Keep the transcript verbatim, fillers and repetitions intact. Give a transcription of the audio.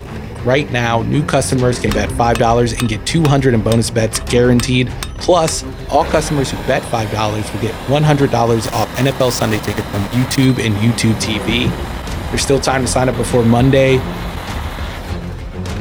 Right now, new customers can bet five dollars and get two hundred in bonus bets guaranteed. Plus, all customers who bet five dollars will get one hundred dollars off N F L Sunday Ticket from YouTube and YouTube T V. There's still time to sign up before Monday.